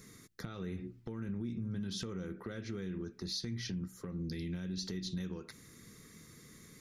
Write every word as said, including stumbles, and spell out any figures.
Colley, born in Wheaton, Minnesota, graduated with distinction from the United States Naval Academy.